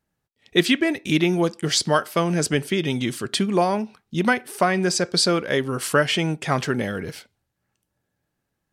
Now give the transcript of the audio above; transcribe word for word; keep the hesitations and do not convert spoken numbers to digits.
If you've been eating what your smartphone has been feeding you for too long, you might find this episode a refreshing counter-narrative.